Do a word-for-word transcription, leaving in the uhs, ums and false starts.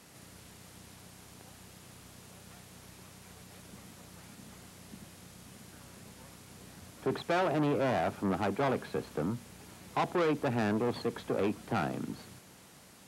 To expel any air from the hydraulic system, operate the handle six to eight times.